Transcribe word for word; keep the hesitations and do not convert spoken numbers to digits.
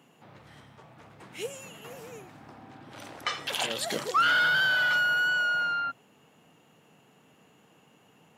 Let's go.